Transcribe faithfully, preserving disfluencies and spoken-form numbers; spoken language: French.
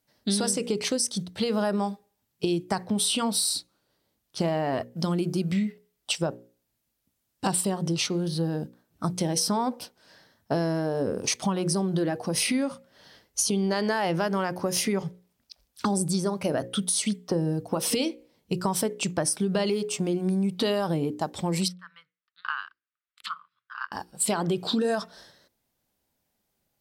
Mmh. Soit c'est quelque chose qui te plaît vraiment et tu as conscience que dans les débuts, tu vas pas faire des choses intéressantes. Euh, je prends l'exemple de la coiffure. Si une nana, elle va dans la coiffure en se disant qu'elle va tout de suite euh, coiffer et qu'en fait, tu passes le balai, tu mets le minuteur et t'apprends juste à, mettre, à, à faire des couleurs,